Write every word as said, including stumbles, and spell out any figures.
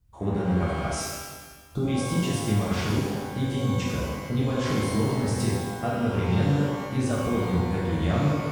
Хода на Кавказ. Туристический маршрут единичка. Небольшой сложности, одновременно и заполнен эту яму